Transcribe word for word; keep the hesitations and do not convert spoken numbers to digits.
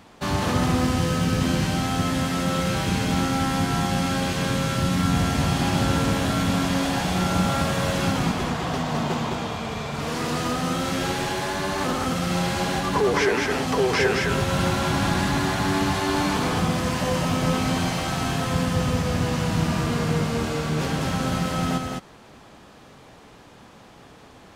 Caution, caution.